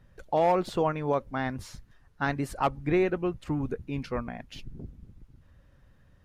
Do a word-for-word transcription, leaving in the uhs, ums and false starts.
all Sony Walkmans and is upgradable through the internet.